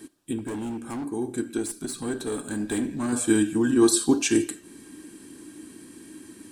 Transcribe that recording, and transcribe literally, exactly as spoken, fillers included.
In Berlin-Pankow gibt es bis heute ein Denkmal für Julius Fučík.